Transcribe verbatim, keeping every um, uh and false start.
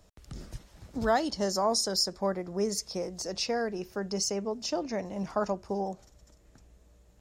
Wright has also supported WizKids, a charity for disabled children in Hartlepool.